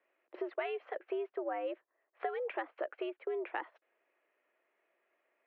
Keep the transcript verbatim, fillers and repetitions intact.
Just as wave succeeds to wave, so interest succeeds to interest.